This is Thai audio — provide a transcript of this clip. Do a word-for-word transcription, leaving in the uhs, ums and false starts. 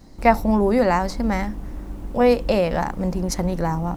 แกคงรู้อยู่แล้วใช่ไหมว่าเอกอะมันทิ้งฉันอีกแล้วอะ